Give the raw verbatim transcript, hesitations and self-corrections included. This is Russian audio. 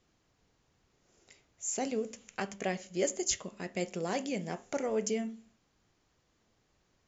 салют отправь весточку опять лаги на проде